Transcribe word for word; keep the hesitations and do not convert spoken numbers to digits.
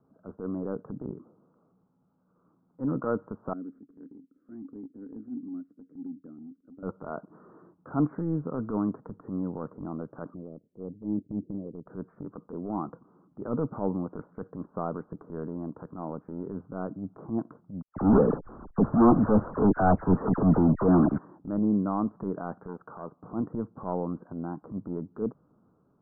as they're made out to be. In regards to cybersecurity, frankly, there isn't much that can be done about that. Countries are going to continue working on their technological advancements in order to achieve what they want. The other problem with restricting cybersecurity and technology is that you can't do it. It's not just state actors who can do damage. Many non-state actors cause plenty of problems, and that can be a good